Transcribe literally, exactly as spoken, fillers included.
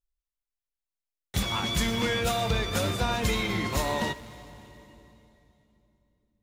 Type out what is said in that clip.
I do it all because I'm evil.